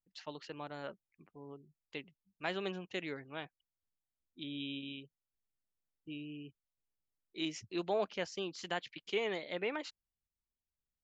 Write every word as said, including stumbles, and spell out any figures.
Você falou que você mora tipo, ter- mais ou menos no interior, não é? E, e, e, e o bom aqui, assim, de cidade pequena, é bem mais